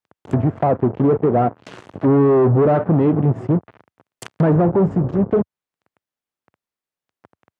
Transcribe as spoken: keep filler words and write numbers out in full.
De fato, eu queria pegar o buraco negro em si, mas não consegui. Então